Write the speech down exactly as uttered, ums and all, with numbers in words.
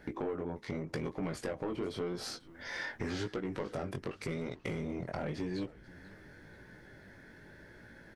psicólogo, que tengo como este apoyo. Eso es eso es súper importante porque eh, a veces eso